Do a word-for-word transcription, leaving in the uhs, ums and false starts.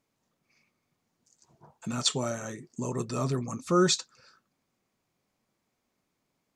And that's why I loaded the other one first.